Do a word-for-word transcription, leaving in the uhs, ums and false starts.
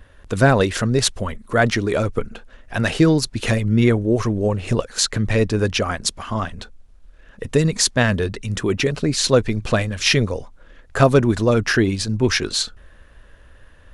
The valley from this point gradually opened, and the hills became mere water-worn hillocks compared to the giants behind. It then expanded into a gently sloping plain of shingle, covered with low trees and bushes.